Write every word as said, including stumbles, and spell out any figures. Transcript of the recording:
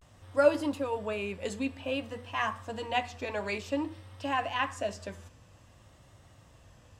rose into a wave as we paved the path for the next generation to have access to